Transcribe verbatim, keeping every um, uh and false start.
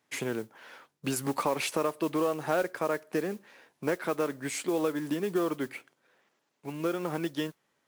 düşünelim. Biz bu karşı tarafta duran her karakterin ne kadar güçlü olabildiğini gördük. Bunların hani genç